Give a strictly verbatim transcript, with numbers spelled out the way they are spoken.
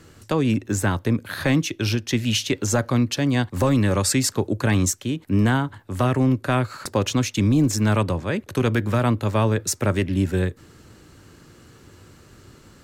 Stoi za tym chęć rzeczywiście zakończenia wojny rosyjsko-ukraińskiej na warunkach społeczności międzynarodowej, które by gwarantowały sprawiedliwy